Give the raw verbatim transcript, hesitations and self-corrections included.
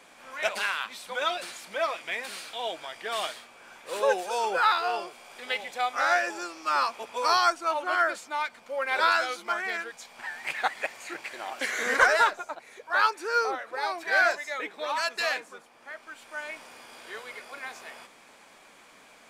For real. You smell it? Smell it, man. Oh my God. Oh, oh, oh. Did it make your tongue burn? It's in his mouth. Oh, oh, it's oh, look at the snot pouring out of his nose, Mark Hendricks. God, that's freaking awesome. Yes. Round two. All right, round two. Yes. Here we go. Got this. Pepper spray. Here we go. What did I say?